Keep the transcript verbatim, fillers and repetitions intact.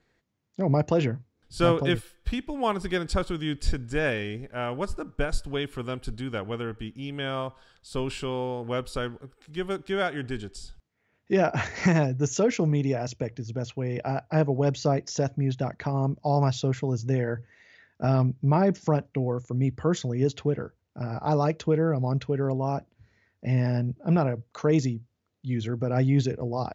Oh, my pleasure. So my pleasure. If people wanted to get in touch with you today, uh, what's the best way for them to do that? Whether it be email, social, website, give it, give out your digits. Yeah, the social media aspect is the best way. I, I have a website, seth muse dot com. All my social is there. Um, my front door for me personally is Twitter. Uh, I like Twitter. I'm on Twitter a lot, and I'm not a crazy user, but I use it a lot.